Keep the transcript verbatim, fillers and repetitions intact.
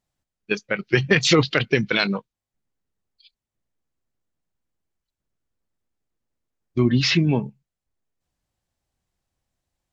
Desperté súper temprano. Durísimo.